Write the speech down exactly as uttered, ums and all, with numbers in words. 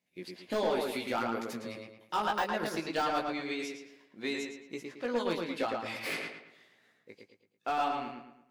He'll always be John Wick to me. I'm, I've never seen the John Wick movies, but he'll always be John Wick. Um...